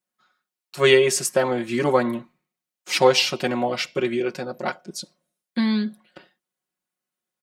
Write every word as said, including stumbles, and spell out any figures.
твоєї системи вірувань в щось, що ти не можеш перевірити на практиці. Mm.